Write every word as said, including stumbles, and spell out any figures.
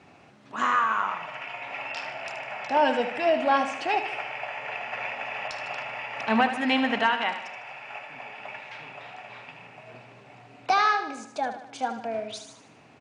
Wow. That was a good last trick. And what's the name of the dog act? Dogs Jump Jumpers.